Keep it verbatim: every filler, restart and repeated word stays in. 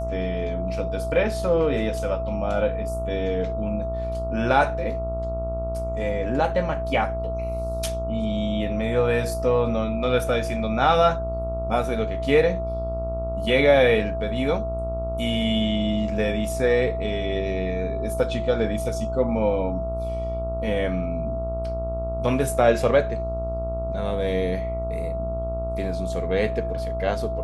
este, un shot de espresso y ella se va a tomar este, un latte, eh, latte macchiato. Y en medio de esto no, no le está diciendo nada más de lo que quiere. Llega el pedido y le dice, eh, esta chica le dice así como, eh, ¿dónde está el sorbete? Nada de, eh, tienes un sorbete por si acaso, por